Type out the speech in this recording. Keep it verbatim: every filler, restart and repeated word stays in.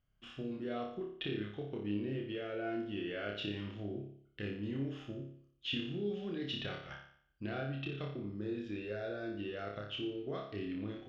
Fumbi akutte ebikopo bina ebya langi eya kyenvu, emmyufu, kivuuvu ne kitaka n'abiteeka ku mmeeza eya langi eya kacungwa erimu enko